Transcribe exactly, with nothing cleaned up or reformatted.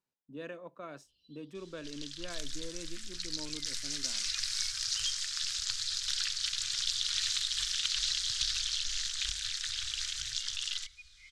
Jeere Okas nde Diourbel ene jeeya e jeereji ɓurɗi mawnude e Sénégal.